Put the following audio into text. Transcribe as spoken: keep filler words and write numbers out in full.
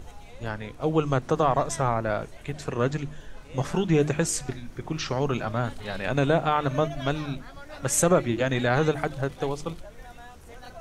يعني أول ما تضع رأسها على كتف الرجل مفروض هي تحس بال- بكل شعور الأمان. يعني أنا لا أعلم ما ما ال- ما السبب يعني إلى هذا الحد حتى وصل.